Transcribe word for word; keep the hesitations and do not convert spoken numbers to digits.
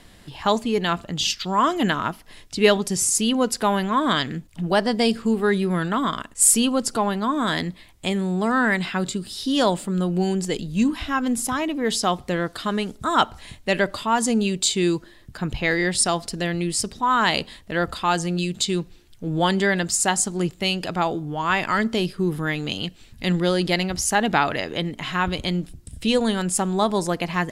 healthy enough and strong enough to be able to see what's going on, whether they hoover you or not. See what's going on and learn how to heal from the wounds that you have inside of yourself that are coming up, that are causing you to compare yourself to their new supply, that are causing you to wonder and obsessively think about why aren't they hoovering me, and really getting upset about it and having and feeling on some levels like it has